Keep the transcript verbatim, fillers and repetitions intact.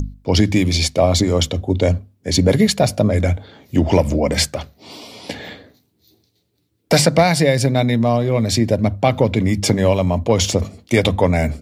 positiivisista asioista, kuten esimerkiksi tästä meidän juhlavuodesta. Tässä pääsiäisenä niin mä oon iloinen siitä, että mä pakotin itseni olemaan poissa tietokoneen